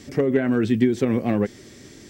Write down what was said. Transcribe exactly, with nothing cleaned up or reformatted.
Programmers who do it sort of on a